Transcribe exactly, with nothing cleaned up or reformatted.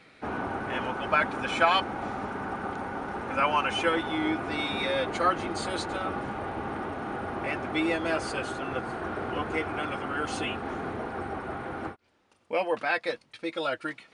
And we'll go back to the shop because I want to show you the uh, charging system and the B M S system that's located under the rear seat. Well, we're back at Topeka Electric.